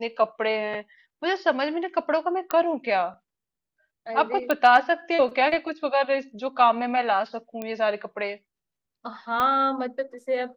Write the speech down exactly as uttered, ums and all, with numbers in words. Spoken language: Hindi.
इतने कपड़े हैं, मुझे समझ में नहीं कपड़ों का मैं करूँ क्या। आप अरे कुछ बता सकते हो क्या कि कुछ अगर इस- जो काम में मैं ला सकूं ये सारे कपड़े। हाँ मतलब जैसे अब